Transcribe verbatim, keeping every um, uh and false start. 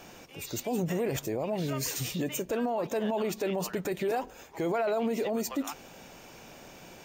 Parce que je pense que vous pouvez l'acheter, vraiment. C'est tellement, tellement riche, tellement spectaculaire que voilà, là on m'explique.